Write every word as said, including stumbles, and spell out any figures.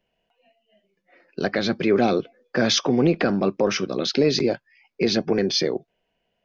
La casa prioral, que es comunica amb el porxo de l'església, és a ponent seu.